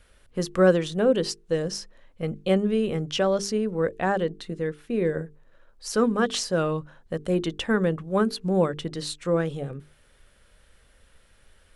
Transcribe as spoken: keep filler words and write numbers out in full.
His brothers noticed this, and envy and jealousy were added to their fear, so much so that they determined once more to destroy him.